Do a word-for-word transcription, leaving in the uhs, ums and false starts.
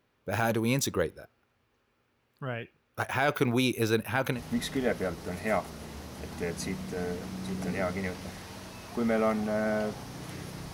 But how do we integrate that? Right. How can we, as an, how can it... Miks külje pealt on hea, et, et siit, siit on hea kinni võtta. Kui meil on